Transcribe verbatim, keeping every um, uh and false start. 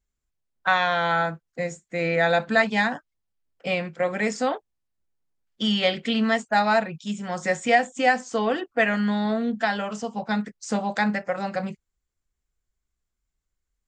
a, este, a la playa en Progreso y el clima estaba riquísimo. O sea, sí hacía sol, pero no un calor sofocante, sofocante, perdón, Camila.